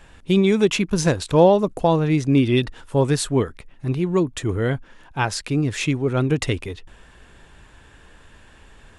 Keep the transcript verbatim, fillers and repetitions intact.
He knew that she possessed all the qualities needed for this work, and he wrote to her, asking if she would undertake it.